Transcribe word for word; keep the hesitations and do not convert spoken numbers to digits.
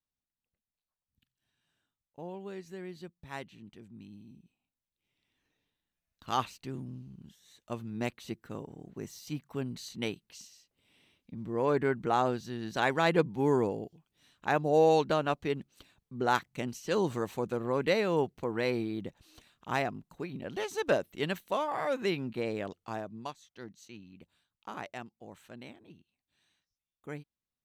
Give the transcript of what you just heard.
Always there is a pageant of me. Costumes of Mexico with sequined snakes, embroidered blouses. I ride a burro. I am all done up in black and silver for the rodeo parade. I am Queen Elizabeth in a farthingale. I am mustard seed. I am Orphan Annie. Great